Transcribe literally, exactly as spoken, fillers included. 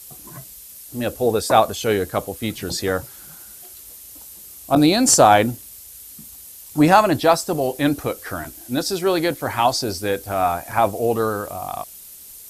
Let me pull this out to show you a couple features here. On the inside, we have an adjustable input current, and this is really good for houses that uh, have older uh,